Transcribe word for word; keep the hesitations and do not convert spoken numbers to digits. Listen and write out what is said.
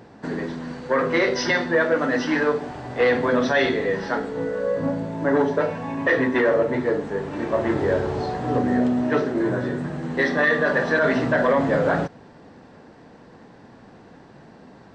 ¿Por qué siempre ha permanecido en Buenos Aires, Santo? Me gusta, es mi tierra, mi gente, mi familia, es lo mío. Yo estoy muy bien allí. Esta es la tercera visita a Colombia, ¿verdad?